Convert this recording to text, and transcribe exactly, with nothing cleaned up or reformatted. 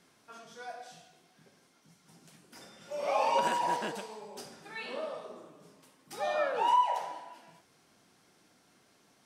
Stretch. Oh. Three. Four.